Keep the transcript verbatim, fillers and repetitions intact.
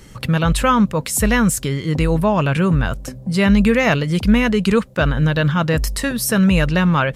Och mellan Trump och Zelensky i det ovala rummet. Jenny Gurel gick med i gruppen när den hade ett tusen medlemmar